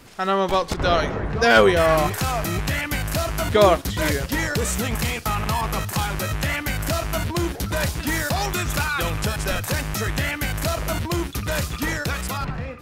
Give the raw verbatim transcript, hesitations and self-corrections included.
And I'm about to die. There we are. Got you. Listening ain't on autopilot. Damn it, cut the move that gear. Hold it tight. Don't touch that entry. Damn it, cut the move that gear. That's my